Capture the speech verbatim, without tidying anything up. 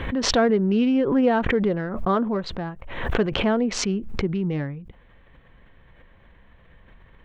to start immediately after dinner on horseback for the county seat to be married.